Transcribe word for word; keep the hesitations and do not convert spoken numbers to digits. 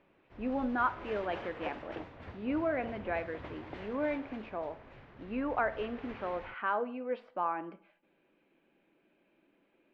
You will not feel like you're gambling. You are in the driver's seat. You are in control. You are in control of how you respond